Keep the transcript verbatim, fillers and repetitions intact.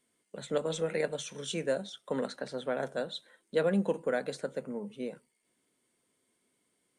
Les noves barriades sorgides, com les cases barates, ja van incorporar aquesta tecnologia.